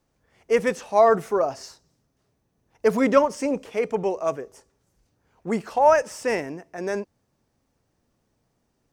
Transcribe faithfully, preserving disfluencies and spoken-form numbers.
if it's hard for us, if we don't seem capable of it, we call it sin, and then